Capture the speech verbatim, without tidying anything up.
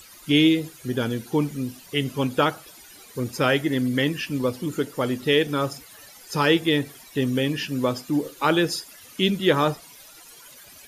Geh mit deinem Kunden in Kontakt und zeige dem Menschen, was du für Qualitäten hast. Zeige dem Menschen, was du alles in dir hast,